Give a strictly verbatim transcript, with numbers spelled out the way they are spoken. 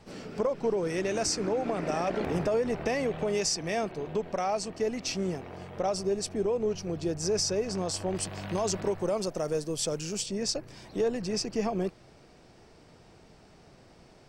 Procurou ele, ele assinou o mandado, então ele tem o conhecimento do prazo que ele tinha. O prazo dele expirou no último dia dezesseis, nós, fomos, nós o procuramos através do oficial de justiça e ele disse que realmente